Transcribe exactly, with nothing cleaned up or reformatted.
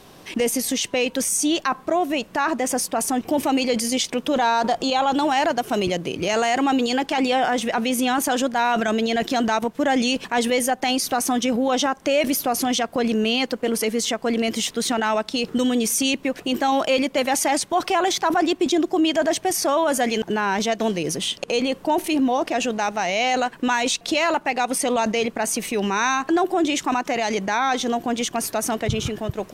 desse suspeito se aproveitar dessa situação com família desestruturada, e ela não era da família dele. Ela era uma menina que ali a, a vizinhança ajudava, uma menina que andava por ali, às vezes até em situação de rua, já teve situações de acolhimento pelo serviço de acolhimento institucional aqui no município. Então ele teve acesso porque ela estava ali pedindo comida das pessoas ali nas redondezas. Ele confirmou que ajudava ela, mas que ela pegava o celular dele para se filmar. Não condiz com a materialidade, não condiz com a situação que a gente encontrou